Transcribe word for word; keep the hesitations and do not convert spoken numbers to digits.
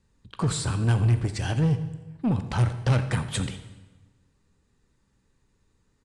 को सामना हुने विचारले म थर थर काँप्छु नि।